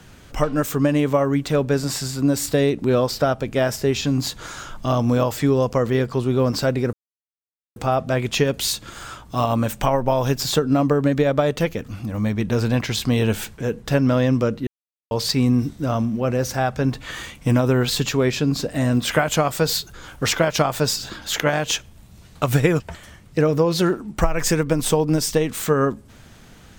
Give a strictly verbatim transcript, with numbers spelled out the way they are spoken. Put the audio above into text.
Partner for many of our retail businesses in this state. We all stop at gas stations. Um, we all fuel up our vehicles. We go inside to get a pop, bag of chips. Um, if Powerball hits a certain number, maybe I buy a ticket. You know, maybe it doesn't interest me at, a, at ten million, but you know, I've seen um, what has happened in other situations. And scratch office or scratch office, scratch avail. You know, those are products that have been sold in this state for